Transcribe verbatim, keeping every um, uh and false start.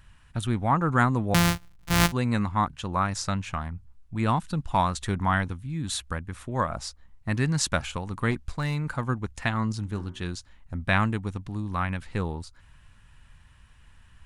As we wandered round the wall, in the hot July sunshine, we often paused to admire the views spread before us, and in especial the great plain covered with towns and villages and bounded with a blue line of hills,